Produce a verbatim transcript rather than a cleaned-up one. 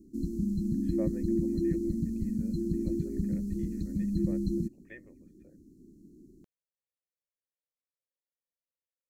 Schwammige Formulierungen wie diese sind fast schon eine Garantie für nicht vorhandenes Problembewusstsein.